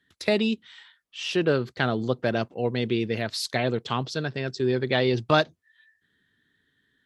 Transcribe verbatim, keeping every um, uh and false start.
Teddy. Should have kind of looked that up, or maybe they have Skylar Thompson. I think that's who the other guy is, but